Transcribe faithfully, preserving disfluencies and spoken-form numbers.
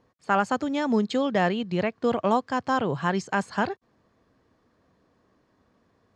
Salah satunya muncul dari Direktur Lokataru Haris Ashar